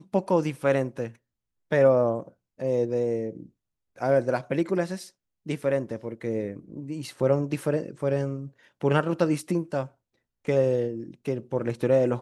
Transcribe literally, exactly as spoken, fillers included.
poco diferente, pero eh, de, a ver, de las películas es diferente porque dis- fueron diferentes, fueron por una ruta distinta que, el- que por la historia de los